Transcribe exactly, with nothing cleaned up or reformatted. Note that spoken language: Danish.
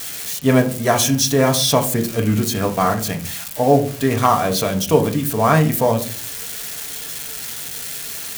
Jamen, jeg synes, det er så fedt at lytte til Help Marketing. Og det har altså en stor værdi for mig i forhold til